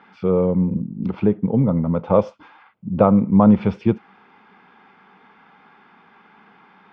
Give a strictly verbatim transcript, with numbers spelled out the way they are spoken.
ähm, gepflegten Umgang damit hast, dann manifestiert